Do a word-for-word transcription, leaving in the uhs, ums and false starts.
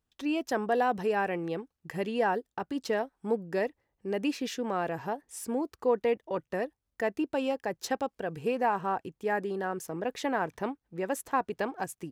राष्ट्रियचम्बलाभयारण्यं, घरियाल् अपि च mugger, नदीशिशुमारः, smooth quoted otter, कतिपय कच्छपप्रभेदाः इत्यादीनां संरक्षणार्थं व्यवस्थापितम् अस्ति।